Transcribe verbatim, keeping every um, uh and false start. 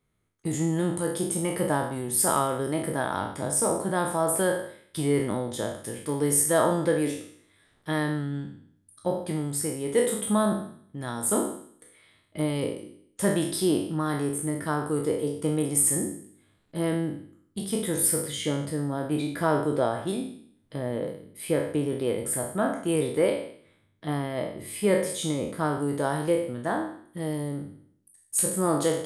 ürünün paketi ne kadar büyürse, ağırlığı ne kadar artarsa o kadar fazla giderin olacaktır. Dolayısıyla onu da bir e, optimum seviyede tutman lazım. E, tabii ki maliyetine kargoyu da eklemelisin. E, iki tür satış yöntemi var. Biri kargo dahil e, fiyat belirleyerek satmak. Diğeri de e, fiyat içine kargoyu dahil etmeden e, satın alacak